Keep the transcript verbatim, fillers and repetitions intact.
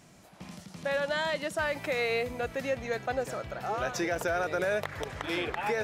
Pero nada, ellos saben que no tenían nivel para nosotras. Las chicas se van a tener que